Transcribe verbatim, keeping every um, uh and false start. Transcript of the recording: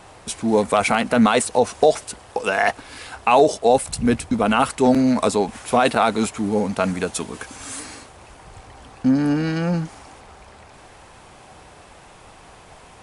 Das tue wahrscheinlich dann meist oft, oft äh, auch oft mit Übernachtungen, also Zweitagestour und dann wieder zurück. Hm.